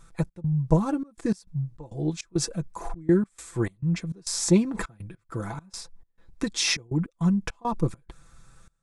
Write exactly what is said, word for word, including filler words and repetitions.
At the bottom of this bulge was a queer fringe of the same kind of grass that showed on top of it.